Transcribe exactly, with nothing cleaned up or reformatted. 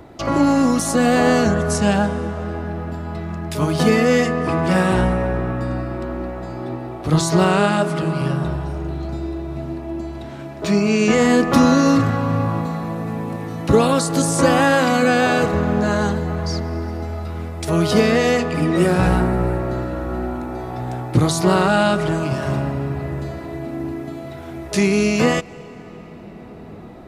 У серця Твоє ім'я прославлю я. Ти є тут, просто серед нас. Твоє ім'я прославлю я. Ти є